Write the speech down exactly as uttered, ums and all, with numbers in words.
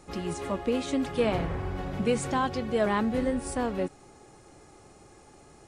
for patient care. They started their ambulance service